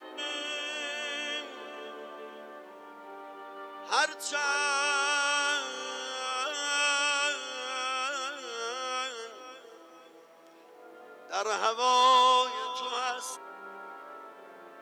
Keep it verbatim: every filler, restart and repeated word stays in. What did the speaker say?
هرچند در هوای تو هست